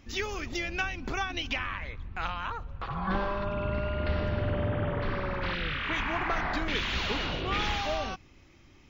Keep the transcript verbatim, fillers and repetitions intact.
Dude, you're not brownie guy! Huh? Wait, what am I doing? Oh.